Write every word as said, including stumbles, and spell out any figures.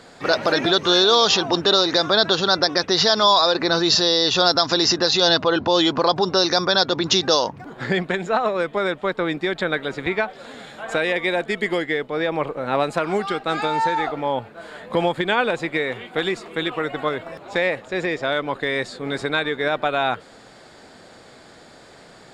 Para, para el piloto de Dodge, el puntero del campeonato, Jonathan Castellano. A ver qué nos dice Jonathan. Felicitaciones por el podio y por la punta del campeonato, Pinchito. Impensado, después del puesto veintiocho en la clasifica. Sabía que era típico y que podíamos avanzar mucho, tanto en serie como, como final. Así que feliz, feliz por este podio. Sí, sí, sí, sabemos que es un escenario que da para...